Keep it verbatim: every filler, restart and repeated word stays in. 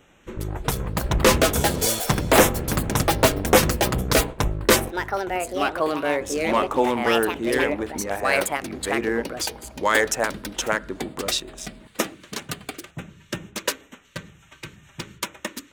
Mark Kohlenberg here. Mark Kohlenberg here. Mark Kohlenberg here, and with me I have Wiretap Vader. Wiretap retractable brushes.